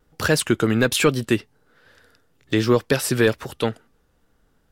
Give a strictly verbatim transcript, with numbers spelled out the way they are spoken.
presque comme une absurdité. Les joueurs persévèrent pourtant.